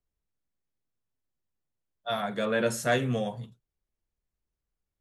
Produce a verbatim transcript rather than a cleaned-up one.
A galera sai e morre.